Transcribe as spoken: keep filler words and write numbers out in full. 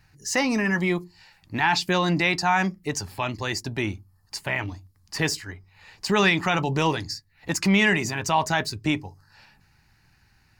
saying in an interview, Nashville in daytime, it's a fun place to be. It's family, it's history, it's really incredible buildings, it's communities, and it's all types of people.